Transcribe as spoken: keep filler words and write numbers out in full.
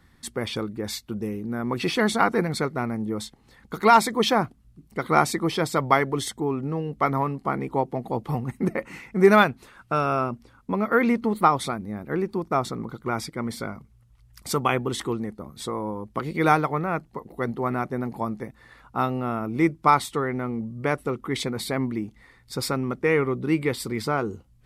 special guest today na mag-share sa atin ng salita ng Diyos. Kaklase ko siya. Kaklase ko siya sa Bible School nung panahon pa ni Kopong-Kopong. hindi, hindi naman. Uh, mga early two thousand, yan. Early two thousand, magkaklase kami sa sa Bible School nito. So, pakikilala ko na at kwentuhan natin ng konti. Ang uh, lead pastor ng Bethel Christian Assembly sa San Mateo, Rodriguez, Rizal.